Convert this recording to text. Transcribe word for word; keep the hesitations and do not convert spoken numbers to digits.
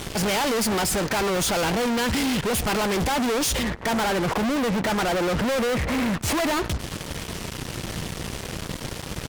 reales más cercanos a la reina, los parlamentarios, Cámara de los Comunes y Cámara de los Lores, fuera